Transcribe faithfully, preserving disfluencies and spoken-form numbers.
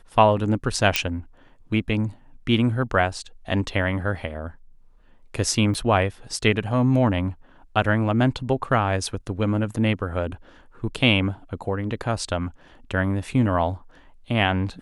followed in the procession, weeping, beating her breast, and tearing her hair. Kasim's wife stayed at home mourning, uttering lamentable cries with the women of the neighborhood, who came, according to custom, during the funeral, and,